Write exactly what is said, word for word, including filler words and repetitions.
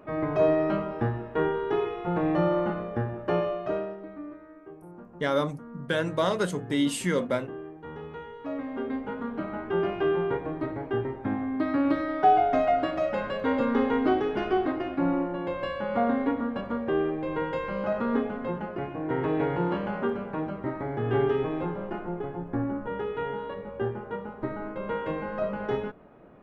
Ya ben ben bana da çok değişiyor. Ben